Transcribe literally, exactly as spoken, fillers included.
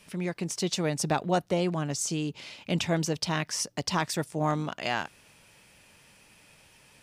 from your constituents about what they want to see in terms of tax uh, tax reform? Uh,